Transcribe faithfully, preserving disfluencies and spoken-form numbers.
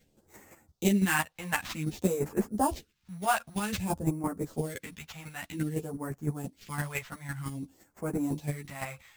in that in that same space. That's what was happening more before it became that in order to work, you went far away from your home for the entire day.